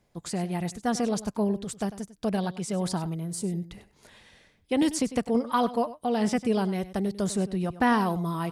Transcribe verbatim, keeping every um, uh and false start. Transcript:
järjestetään sellaista koulutusta, että todellakin se osaaminen syntyy. Ja nyt sitten kun alkoi olemaan se tilanne, että nyt on syöty jo pääomaa